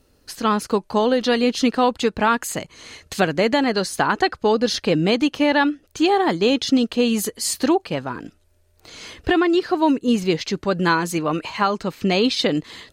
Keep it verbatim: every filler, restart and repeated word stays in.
Australijskog koledža liječnika opće prakse tvrde da nedostatak podrške Medicarea tjera liječnike iz struke van. Prema njihovom izvješću pod nazivom Health of Nation,